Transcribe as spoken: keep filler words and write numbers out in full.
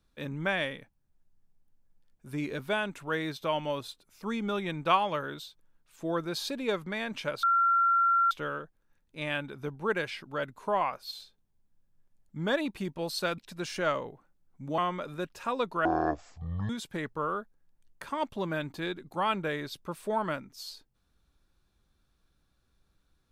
in May. The event raised almost three million dollars for the City of Manchester and the British Red Cross. Many people said to the show, from the Telegraph newspaper complimented Grande's performance.